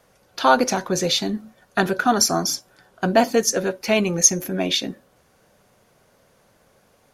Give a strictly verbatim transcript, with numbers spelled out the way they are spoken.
target acquisition, and reconnaissance are methods of obtaining this information.